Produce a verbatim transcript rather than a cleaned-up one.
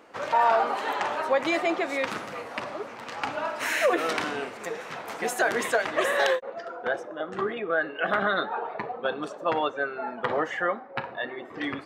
Um, what do you think of your... Restart, restart, restart. Best memory when when Mustafa was in the washroom and we threw